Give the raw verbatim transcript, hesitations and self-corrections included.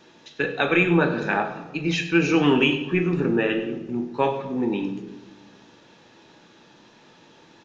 Abriu uma garrafa e despejou um líquido vermelho no copo do menino.